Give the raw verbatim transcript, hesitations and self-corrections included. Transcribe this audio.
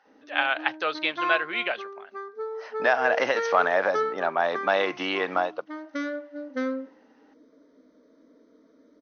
uh, at those games, no matter who you guys are playing. No, it's funny. I've had, you know, my, my A D and my the